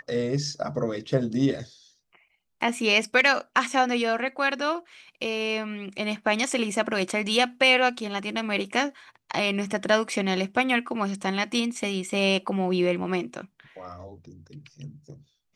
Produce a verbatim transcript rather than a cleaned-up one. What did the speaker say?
es aprovecha el día. Así es, pero hasta donde yo recuerdo, em, en España se le dice aprovecha el día, pero aquí en Latinoamérica, en nuestra traducción al español, como eso está en latín, se dice como vive el momento. Wow, qué inteligente.